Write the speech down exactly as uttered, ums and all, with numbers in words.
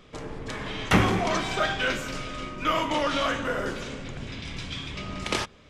No more sickness! No more nightmares!